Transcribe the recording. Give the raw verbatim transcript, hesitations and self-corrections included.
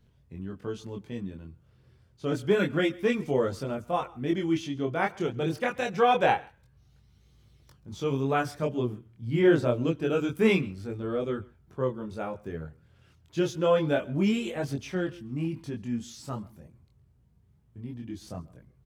in your personal opinion. And so it's been a great thing for us, and I thought maybe we should go back to it, but it's got that drawback. And so over the last couple of years, I've looked at other things, and there are other programs out there. Just knowing that we as a church need to do something. We need to do something.